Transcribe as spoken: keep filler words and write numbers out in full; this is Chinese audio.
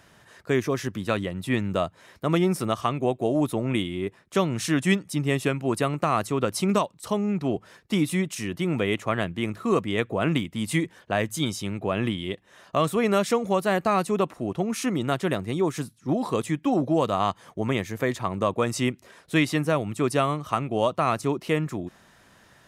可以说是比较严峻的。那么因此呢，韩国国务总理郑世军今天宣布将大邱的清道、청도地区指定为传染病特别管理地区来进行管理。呃，所以呢，生活在大邱的普通市民呢，这两天又是如何去度过的啊？我们也是非常的关心。所以现在我们就将韩国大邱天主